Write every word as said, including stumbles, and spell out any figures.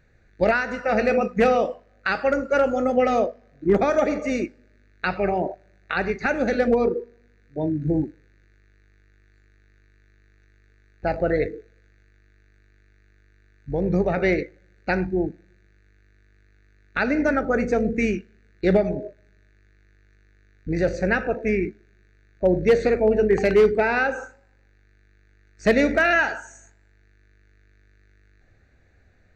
पराजित हेले मध्य आपणकर मनोबल दृढ़ रही आपण आज ठारू हेले मोर बंधु। तापरे बंधु भावे तांकु आलिंगन करिसंती एवं निज सेनापति को उद्देश्य कहते सेल्यूकास सेल्यूकास